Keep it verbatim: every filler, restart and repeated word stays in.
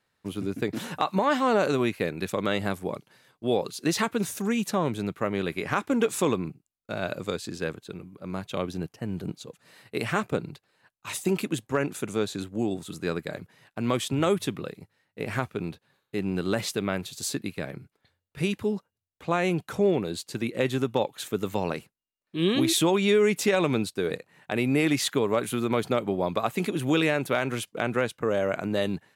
with the thing. Uh, my highlight of the weekend, if I may have one, was this happened three times in the Premier League. It happened at Fulham uh, versus Everton, a match I was in attendance of. It happened, I think it was Brentford versus Wolves was the other game, and most notably, it happened in the Leicester-Manchester City game. People playing corners to the edge of the box for the volley. Mm. We saw Yuri Tielemans do it, and he nearly scored, right, which was the most notable one. But I think it was Willian to Andres, Andres Pereira, and then